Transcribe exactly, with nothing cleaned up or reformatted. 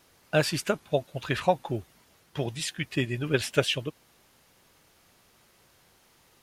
insista pour rencontrer Franco pour discuter des nouvelles stations d'observation.